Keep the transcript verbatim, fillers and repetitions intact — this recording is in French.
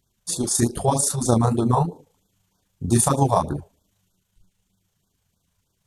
Sur ces trois sous-amendements, défavorable.